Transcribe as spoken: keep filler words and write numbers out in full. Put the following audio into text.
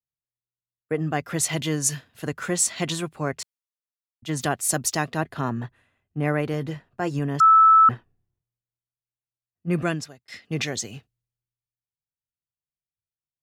Written by Chris Hedges for the Chris Hedges Report, hedges dot substack dot com. Narrated by Eunice. New Brunswick, New Jersey.